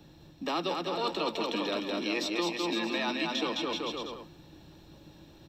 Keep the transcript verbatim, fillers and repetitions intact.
dado otra oportunidad y esto me han dicho.